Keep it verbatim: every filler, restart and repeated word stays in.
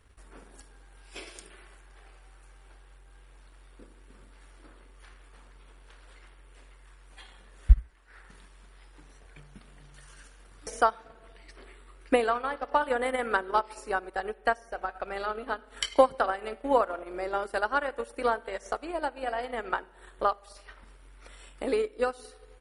Meillä on aika paljon enemmän lapsia, mitä nyt tässä, vaikka meillä on ihan kohtalainen kuoro, niin meillä on siellä harjoitustilanteessa vielä vielä enemmän lapsia. Eli jos